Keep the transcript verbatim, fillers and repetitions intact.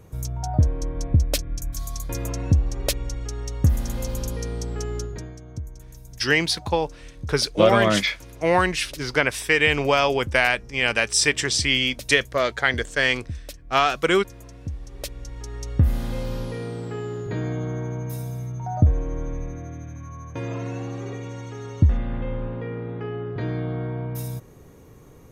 Dreamsicle, because orange, orange orange is going to fit in well with that, you know, that citrusy dip uh, kind of thing. Uh, but it was